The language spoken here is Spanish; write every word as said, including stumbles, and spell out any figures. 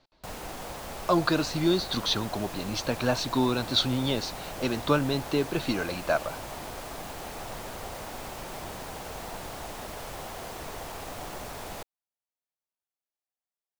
Aunque recibió instrucción como pianista clásico durante su niñez, eventualmente prefirió la guitarra.